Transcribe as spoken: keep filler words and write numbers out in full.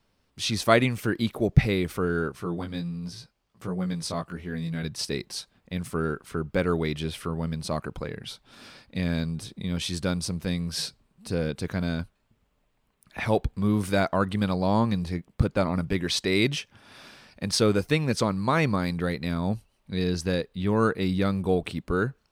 she's fighting for equal pay for, for women's for women's soccer here in the United States, and for, for better wages for women soccer players. And, you know, she's done some things to, to kind of help move that argument along and to put that on a bigger stage. And so the thing that's on my mind right now is that you're a young goalkeeper